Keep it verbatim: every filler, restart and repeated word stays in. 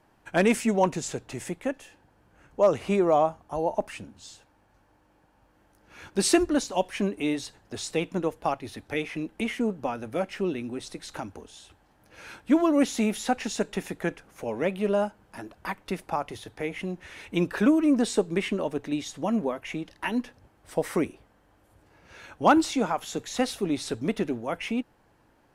And if you want a certificate, well, here are our options. The simplest option is the Statement of Participation issued by the Virtual Linguistics Campus. You will receive such a certificate for regular and active participation, including the submission of at least one worksheet, and for free. Once you have successfully submitted a worksheet,